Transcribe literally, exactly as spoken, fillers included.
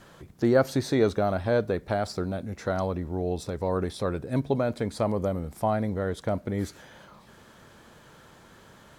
The F C C has gone ahead. They passed their net neutrality rules. They've already started implementing some of them and fining various companies.